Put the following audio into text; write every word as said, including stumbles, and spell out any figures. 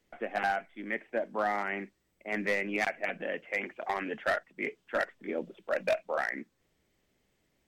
to have to mix that brine, and then you have to have the tanks on the truck to be trucks to be able to spread that brine.